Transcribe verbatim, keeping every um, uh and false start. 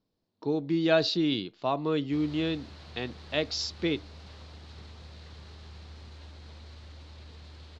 Kobayashi, Farmer Union, and Acexspade.